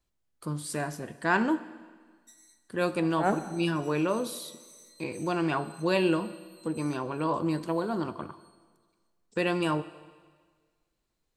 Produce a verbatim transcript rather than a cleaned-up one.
O sea, cercano. Creo que no, porque ¿Ah? mis abuelos, eh, bueno, mi abuelo, porque mi abuelo, mi otro abuelo no lo conozco, pero mi abuelo